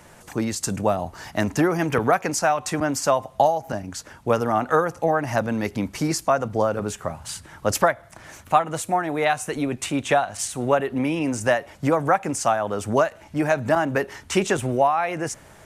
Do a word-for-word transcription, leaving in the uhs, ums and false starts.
pleased to dwell, and through him to reconcile to himself all things, whether on earth or in heaven, making peace by the blood of his cross. Let's pray. Father, this morning we ask that you would teach us what it means that you have reconciled us, what you have done, but teach us why this